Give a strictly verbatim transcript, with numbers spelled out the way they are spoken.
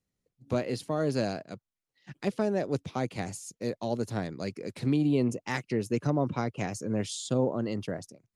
But as far as a, a I find that with podcasts all the time, like uh, comedians, actors, they come on podcasts and they're so uninteresting.